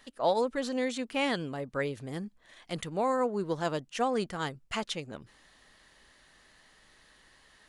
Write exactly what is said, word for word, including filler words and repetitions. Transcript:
Take all the prisoners you can, my brave men, and tomorrow we will have a jolly time patching them."